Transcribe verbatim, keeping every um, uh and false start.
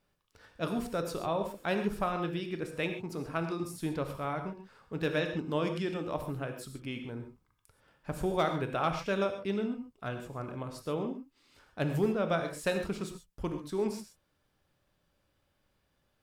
Er ruft dazu auf, eingefahrene Wege des Denkens und Handelns zu hinterfragen und der Welt mit Neugierde und Offenheit zu begegnen. Hervorragende DarstellerInnen, allen voran Emma Stone, ein wunderbar exzentrisches Produktions-